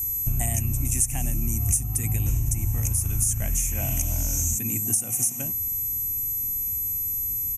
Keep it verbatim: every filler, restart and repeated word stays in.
and you just kind of need to dig a little deeper, sort of scratch uh, beneath the surface a bit.